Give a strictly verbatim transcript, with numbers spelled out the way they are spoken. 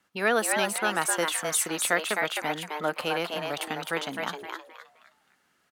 You are listening, listening to a message from City Church of Richmond, located in Richmond, Virginia.